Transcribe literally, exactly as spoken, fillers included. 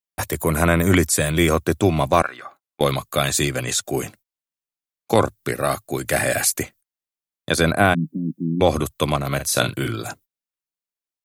lähti, kun hänen ylitseen liihotti tumma varjo, voimakkain siiveniskuin. Korppi raakkui käheästi, ja sen ääni lohduttomana metsän yllä.